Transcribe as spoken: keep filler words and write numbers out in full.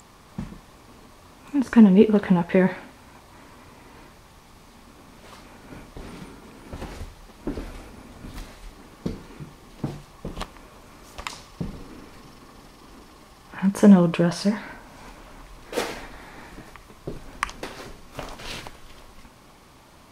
It's kind of neat looking up here. That's an old dresser.